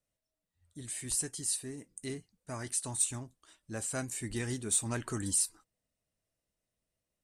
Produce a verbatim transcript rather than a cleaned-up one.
Il fut satisfait et, par extension, la femme fut guérie de son alcoolisme.